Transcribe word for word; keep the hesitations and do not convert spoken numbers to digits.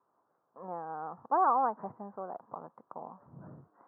Yeah. Why are all my questions so like political?